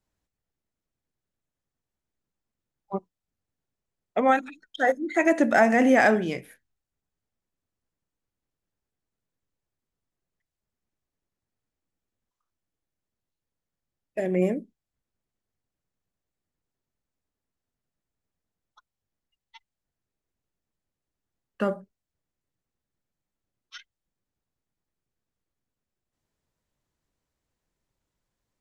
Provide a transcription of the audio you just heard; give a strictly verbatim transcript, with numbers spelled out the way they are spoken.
طبعا احنا مش عايزين حاجة تبقى غالية قوي يعني. تمام. طب